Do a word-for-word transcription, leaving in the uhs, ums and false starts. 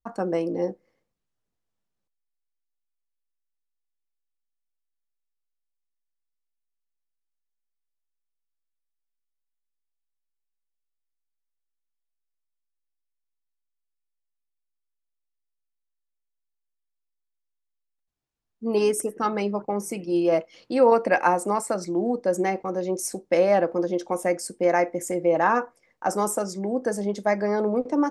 também, né? Nesse eu também vou conseguir, é. E outra, as nossas lutas, né, quando a gente supera, quando a gente consegue superar e perseverar, as nossas lutas, a gente vai ganhando muita